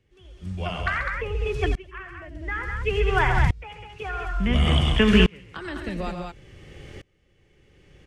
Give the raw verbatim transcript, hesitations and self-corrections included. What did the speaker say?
Wow. I think you should be on the nasty list. Thank you. This is deleted. I'm just gonna go out.